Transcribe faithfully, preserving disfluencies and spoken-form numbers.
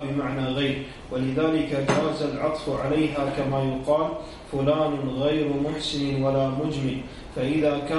بمعنى غير، ولذلك جاز العطف عليها كما يقال فلان غير محسن ولا مجمل، فإذا كان